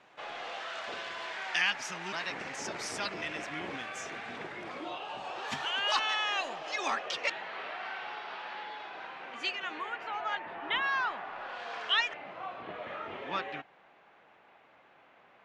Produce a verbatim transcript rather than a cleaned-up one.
Absolutely athletic and so sudden in his movements. Oh! You are kidding! Is he gonna moonsault on? No! I... What do...